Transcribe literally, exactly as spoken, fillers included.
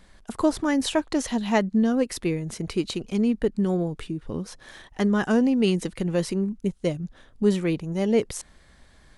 Of course, my instructors had had no experience in teaching any but normal pupils, and my only means of conversing with them was reading their lips.